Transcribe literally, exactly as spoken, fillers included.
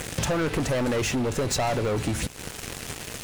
toner contamination within inside of Okie.